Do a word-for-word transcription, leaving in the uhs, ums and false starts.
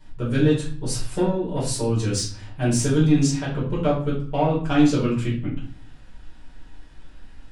The village was full of soldiers, and civilians had to put up with all kinds of ill treatment.